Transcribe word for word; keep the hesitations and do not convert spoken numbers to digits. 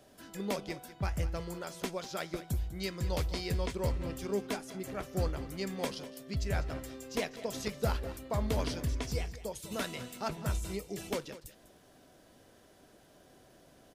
многим, поэтому нас уважают немногие. Но дрогнуть рука с микрофоном не может, ведь рядом те, кто всегда поможет, те, кто с нами, от нас не уходят.